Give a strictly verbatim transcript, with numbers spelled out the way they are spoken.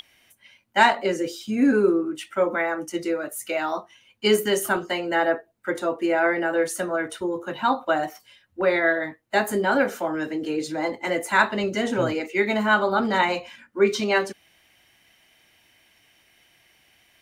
That is a huge program to do at scale. Is this something that a Protopia or another similar tool could help with, where that's another form of engagement and it's happening digitally? If you're going to have alumni reaching out to